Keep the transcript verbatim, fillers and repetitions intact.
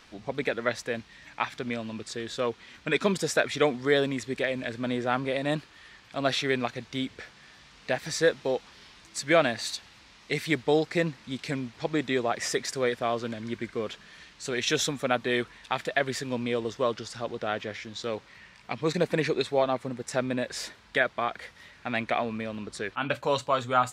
we'll probably get the rest in after meal number two. So when it comes to steps, you don't really need to be getting as many as I'm getting in, unless you're in like a deep deficit. But to be honest, if you're bulking, you can probably do like six to eight thousand and you'll be good. So it's just something I do after every single meal as well, just to help with digestion. So I'm just going to finish up this water now for another ten minutes, get back, and then get on with meal number two. And of course, boys, we are